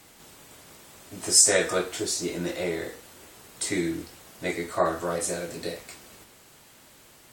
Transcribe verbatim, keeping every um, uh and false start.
the static electricity in the air to make a card rise out of the deck.